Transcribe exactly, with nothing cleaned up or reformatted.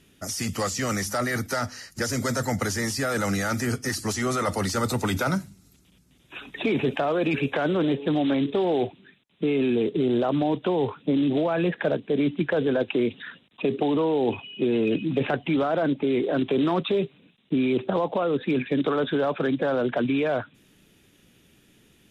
Situación, esta alerta ya se encuentra con presencia de la unidad antiexplosivos de la Policía Metropolitana. Sí, se está verificando en este momento el, el, la moto en iguales características de la que se pudo eh, desactivar ante ante noche y está evacuado, sí, el centro de la ciudad frente a la alcaldía